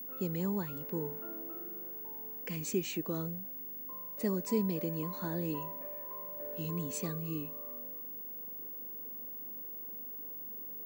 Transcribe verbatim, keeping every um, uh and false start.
也没有晚一步。感谢时光，在我最美的年华里与你相遇。